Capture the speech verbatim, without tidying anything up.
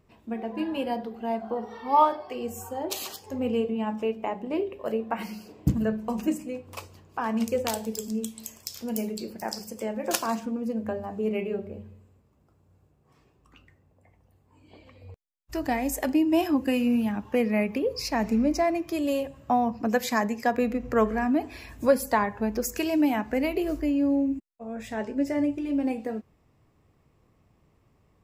But अभी मेरा दुख रहा है बहुत तेज सर, तो मैं ले रही हूँ यहाँ पे टैबलेट और ये पानी, मतलब ऑब्वियसली पानी के साथ ही लूँगी। तो मैं ले लीजिए फटाफट से टैबलेट और पाँच मिनट में मुझे निकलना भी, रेडी हो गए। तो गाइस अभी मैं हो गई हूँ यहाँ पे रेडी शादी में जाने के लिए, और मतलब शादी का भी, भी प्रोग्राम है वो स्टार्ट हुआ है, तो उसके लिए मैं यहाँ पे रेडी हो गई हूँ। और शादी में जाने के लिए मैंने एकदम